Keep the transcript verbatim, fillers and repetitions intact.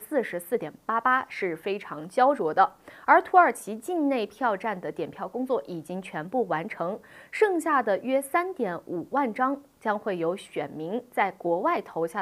四十四点八八，是非常焦灼的。而土耳其境内票站的点票工作已经全部完成，剩下的约三点五万张将会由选民在国外投下。